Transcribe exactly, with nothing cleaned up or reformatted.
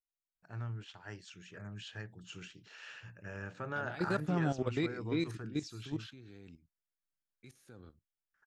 انا مش عايز سوشي، انا مش هاكل سوشي. آه، انا فانا عايز افهم عندي هو ازمه شويه ليه ليه برضو في ليه السوشي. السوشي غالي؟ ايه السبب؟